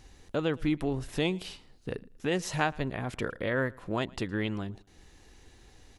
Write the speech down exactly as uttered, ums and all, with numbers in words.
Other people think that this happened after Eric went to Greenland.